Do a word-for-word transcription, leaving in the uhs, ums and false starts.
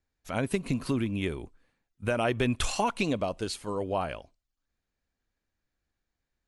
I think including you, that I've been talking about this for a while.